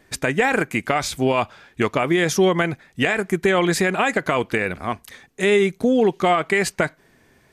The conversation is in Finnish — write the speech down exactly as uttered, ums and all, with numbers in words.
sitä järkikasvua, joka vie Suomen järkiteolliseen aikakauteen. Aha. Ei kuulkaa kestä